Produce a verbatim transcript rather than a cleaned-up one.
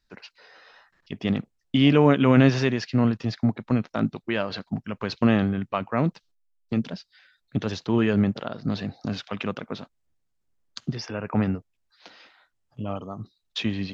que tiene. Y lo, bu- lo bueno de esa serie es que no le tienes como que poner tanto cuidado, o sea, como que la puedes poner en el background mientras, mientras estudias, mientras, no sé, haces cualquier otra cosa. Yo te la recomiendo, la verdad. Sí, sí, sí.